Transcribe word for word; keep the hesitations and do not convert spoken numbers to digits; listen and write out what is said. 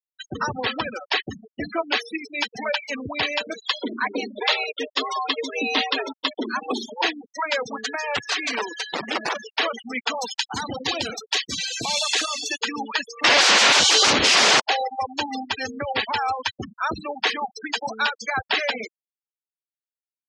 I'm a winner. You come to see me play and win. I get paid to draw you in. I'm a smooth player with mad skills. You have to trust me cause I'm a winner. All I come to do is play. All my moves and know-how. I'm no joke, people, I've got game.